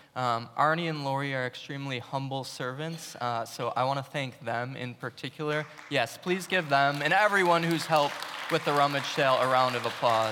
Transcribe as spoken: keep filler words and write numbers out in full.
Um, Arnie and Lori are extremely humble servants, uh, so I want to thank them in particular. Yes, please give them and everyone who's helped with the rummage sale a round of applause.